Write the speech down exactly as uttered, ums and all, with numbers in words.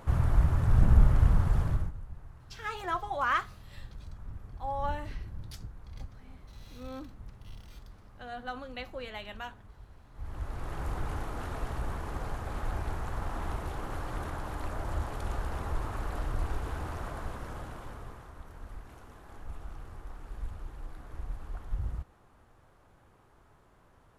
ใช่แล้วเปล่าวะโอ้ยอืมเออแล้วมึงได้คุยอะไรกันบ้าง